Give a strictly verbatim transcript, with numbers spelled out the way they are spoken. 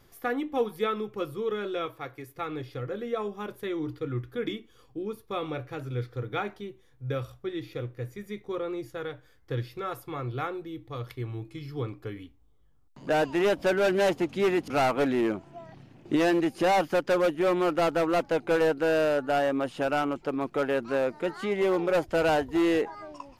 پاکستاني پوځیانو په زوره له پاکستانه شړلې او هر څه یې ورته لوټ کړي اوس په مرکز لښکرګاه کې د خپلې شل کسیزې کورنۍ سره تر شنه اسمان لاندې په خیمو کې ژوند کوي. دا درې څلور میاشتې کېږي راغلي یو یعنې چې هر څه توجه مو دا دولت ته کړې ده دا یې مشرانو ته مو کړې ده که چیرې یې مرسته راځي